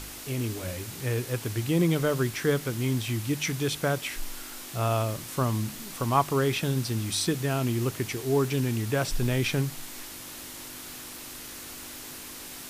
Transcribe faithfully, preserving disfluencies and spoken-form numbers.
anyway. At, at the beginning of every trip, it means you get your dispatch uh, from from operations, and you sit down and you look at your origin and your destination.